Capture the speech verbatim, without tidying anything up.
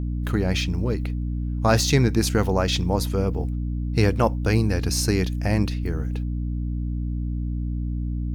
Creation Week. I assume that this revelation was verbal. He had not been there to see it and hear it.